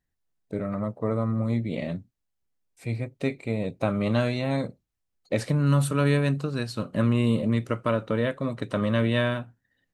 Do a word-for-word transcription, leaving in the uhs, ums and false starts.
pero no me acuerdo muy bien. Fíjate que también había, es que no solo había eventos de eso, en mi, en mi preparatoria como que también había